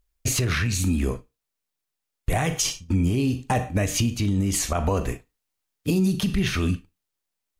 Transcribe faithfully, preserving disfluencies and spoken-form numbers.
жизнью. Пять дней относительной свободы. И не кипишуй.